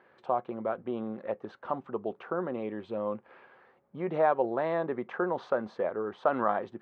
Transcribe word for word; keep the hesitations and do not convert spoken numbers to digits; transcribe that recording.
talking about being at this comfortable terminator zone, you'd have a land of eternal sunset or sunrise,